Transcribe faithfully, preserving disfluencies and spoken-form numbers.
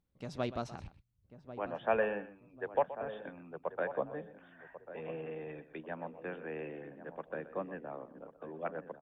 ¿Qué os va a pasar? Bueno, salen de Portas, en, de Porta de Conde, eh, pillamos antes de, de Porta de Conde, del lugar de Porta